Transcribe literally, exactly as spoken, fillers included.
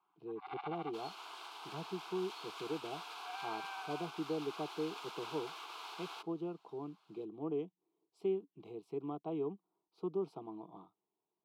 ᱨᱮ ᱠᱷᱮᱯᱲᱟ ᱨᱮᱭᱟᱜ ᱜᱷᱟᱹᱴᱤ ᱠᱚᱭ ᱮᱥᱮᱨᱮᱫᱟ ᱟᱨ ᱥᱟᱫᱟᱥᱤᱫᱟᱹ ᱞᱮᱠᱟᱛᱮ ᱮᱛᱚᱦᱚᱵ ᱮᱠᱥᱯᱳᱡᱟᱨ ᱠᱷᱚᱱ ᱜᱮᱞ ᱢᱚᱬᱮ ᱥᱮ ᱰᱷᱮᱨ ᱥᱮᱨᱢᱟ ᱛᱟᱭᱚᱢ ᱥᱚᱫᱚᱨ ᱥᱟᱢᱟᱝᱚᱜᱼᱟ ᱾